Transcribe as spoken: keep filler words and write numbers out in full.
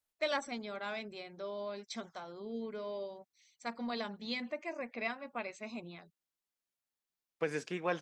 de la señora vendiendo el chontaduro, o sea, como el ambiente que recrean me parece genial. Pues es que igual